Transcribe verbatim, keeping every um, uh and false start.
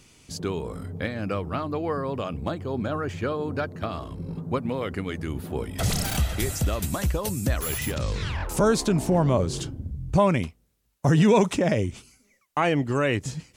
store and around the world on Mike O'Mara Show dot com. What more can we do for you? It's the Mike O'Mara Show. First and foremost, Pony, are you okay? I am great.